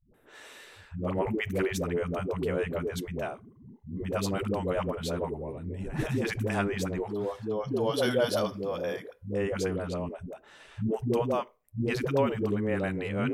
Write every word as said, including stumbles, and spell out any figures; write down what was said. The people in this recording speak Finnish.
Varmaan ollut pitkä lista niin jotain Tokio eikä ties mitä, mitä sanoa nyt onko Japanissa elokuvalle. Niin, ja sitten tehdään niistä niin kuin... Tuo, tuo, tuo se yleensä on tuo eikä. Eikä se yleensä on. Että, mutta tuota, ja sitten toinen tuli mieleen, niin